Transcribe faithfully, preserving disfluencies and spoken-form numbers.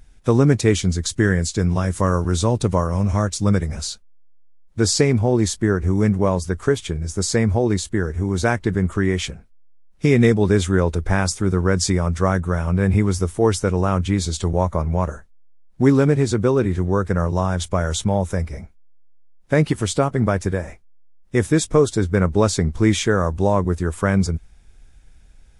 The limitations experienced in life are a result of our own hearts limiting us. The same Holy Spirit who indwells the Christian is the same Holy Spirit who was active in creation. He enabled Israel to pass through the Red Sea on dry ground, and He was the force that allowed Jesus to walk on water. We limit His ability to work in our lives by our small thinking. Thank you for stopping by today. If this post has been a blessing, please share our blog with your friends and